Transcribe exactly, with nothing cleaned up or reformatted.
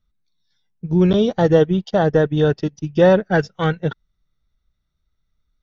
گونه‌ای ادبی که ادبیات دیگر از آن